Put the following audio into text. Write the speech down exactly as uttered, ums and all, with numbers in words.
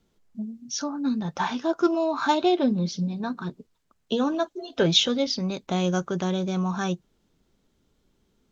うん、そうなんだ。大学も入れるんですね。なんか、いろんな国と一緒ですね。大学誰でも入っ